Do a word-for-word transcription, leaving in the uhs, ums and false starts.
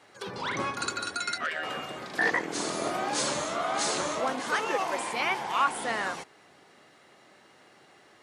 one hundred percent awesome!